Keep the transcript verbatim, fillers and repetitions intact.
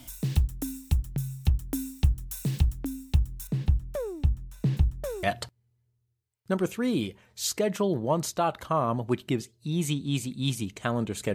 Number three, schedule once dot com, which gives easy, easy, easy calendar scheduling.